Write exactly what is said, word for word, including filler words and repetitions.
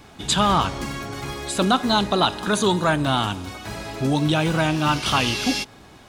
ชาติสำนักงานปลัดกระทรวงแรงงานห่วงใยแรงงานไทยทุก